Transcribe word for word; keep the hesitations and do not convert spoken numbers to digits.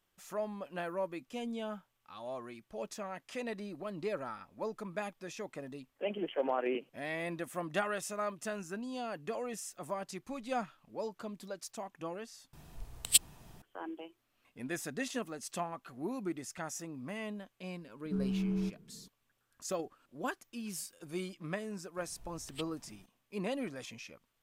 From Nairobi, Kenya, our reporter Kennedy Wandera. Welcome back to the show, Kennedy. Thank you, Shomari. And from Dar es Salaam, Tanzania, Doris Avati Puja. Welcome to Let's Talk, Doris. Sunday. In this edition of Let's Talk, we'll be discussing men in relationships. So, what is the man's responsibility in any relationship?